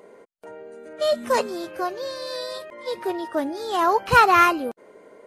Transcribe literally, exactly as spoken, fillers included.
Nico, Nico, Ni. Nico, Nico, Ni é o caralho.